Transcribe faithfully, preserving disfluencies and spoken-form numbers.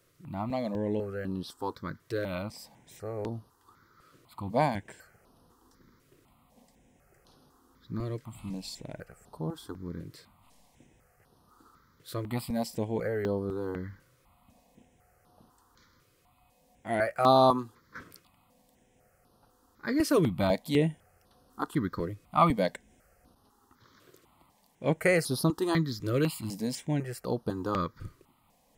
Now I'm not gonna roll over there and just fall to my death. So let's go back. It's not open from this side. Of course it wouldn't. So I'm guessing that's the whole area over there. Alright, um I guess I'll be back, yeah. I'll keep recording. I'll be back. Okay, so something I just noticed is this one just opened up.